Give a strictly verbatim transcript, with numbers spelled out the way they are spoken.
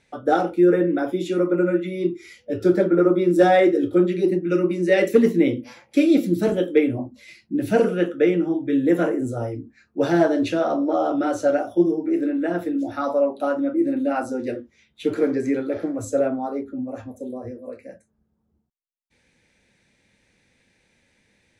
دارك يورين ما فيش يوروبيليروبين، التوتال بيليروبين زايد، الكونجيجيتد بيليروبين زايد في الاثنين. كيف نفرق بينهم؟ نفرق بينهم بالليفر انزيم، وهذا ان شاء الله ما سنأخذه باذن الله في المحاضره القادمه باذن الله عز وجل. شكرا جزيلا لكم والسلام عليكم ورحمه الله وبركاته.